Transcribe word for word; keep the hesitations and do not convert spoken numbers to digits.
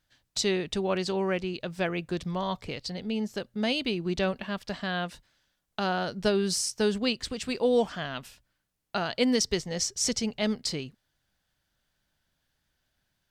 to, to what is already a very good market. And it means that maybe we don't have to have uh, those those weeks, which we all have uh, in this business, sitting empty.